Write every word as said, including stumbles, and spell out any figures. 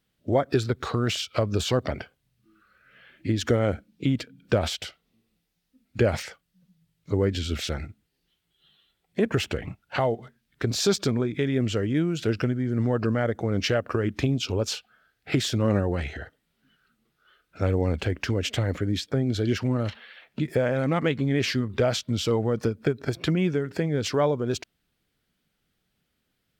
What is the curse of the serpent? He's going to eat dust, death, the wages of sin. Interesting how consistently idioms are used. There's going to be even a more dramatic one in chapter eighteen, so let's hasten on our way here. And I don't want to take too much time for these things. I just want to, uh, and I'm not making an issue of dust and so forth. The, the, the, to me, the thing that's relevant is